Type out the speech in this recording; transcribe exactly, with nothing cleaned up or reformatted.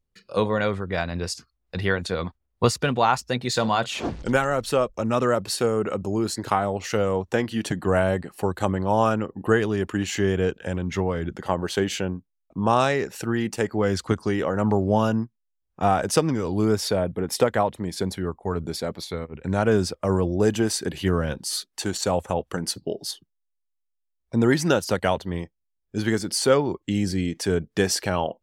over and over again and just adhering to them. Well, it's been a blast. Thank you so much. And that wraps up another episode of the Lewis and Kyle Show. Thank you to Greg for coming on. Greatly appreciate it and enjoyed the conversation. My three takeaways quickly are, number one, uh, it's something that Lewis said, but it stuck out to me since we recorded this episode, and that is a religious adherence to self-help principles. And the reason that stuck out to me is because it's so easy to discount